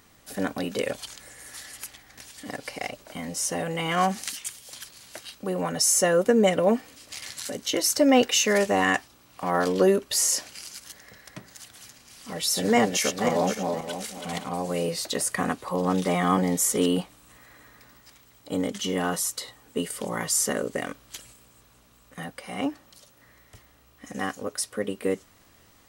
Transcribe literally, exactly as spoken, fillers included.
Definitely do. Okay, and so now we want to sew the middle, but just to make sure that our loops are symmetrical, I always just kind of pull them down and see and adjust before I sew them. Okay, and that looks pretty good